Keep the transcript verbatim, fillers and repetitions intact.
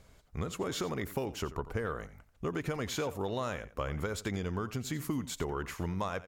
And that's why so many folks are preparing. They're becoming self-reliant by investing in emergency food storage from My